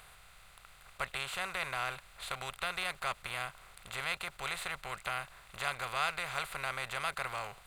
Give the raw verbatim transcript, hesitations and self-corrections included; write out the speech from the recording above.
Petition ਦੇ ਨਾਲ ਸਬੂਤਾਂ ਦੀਆਂ ਕਾਪੀਆਂ ਜਿਵੇਂ ਕਿ ਪੁਲਿਸ ਰਿਪੋਰਟਾਂ ਜਾਂ ਗਵਾਹ ਦੇ ਹਲਫ਼ਨਾਮੇ ਜਮ੍ਹਾਂ ਕਰਵਾਓ।